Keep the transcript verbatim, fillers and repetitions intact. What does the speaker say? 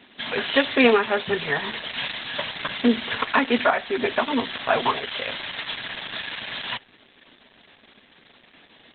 It's just me and my husband here. I could drive through McDonald's if I wanted to.